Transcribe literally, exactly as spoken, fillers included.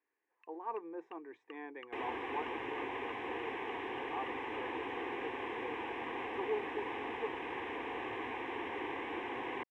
a lot of misunderstanding about what it is. So we'll, we'll, we'll